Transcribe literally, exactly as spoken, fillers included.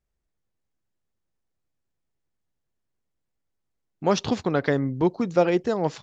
Moi, je trouve qu'on a quand même beaucoup de variétés en